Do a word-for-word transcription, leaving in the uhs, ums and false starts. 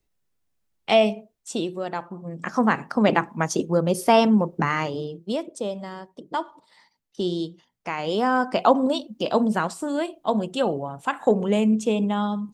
Ê, chị vừa đọc, à không phải không phải đọc mà chị vừa mới xem một bài viết trên ờ, TikTok. Thì cái ờ, cái ông ấy, cái ông giáo sư ấy, ông ấy kiểu ờ, phát khùng lên trên ờ,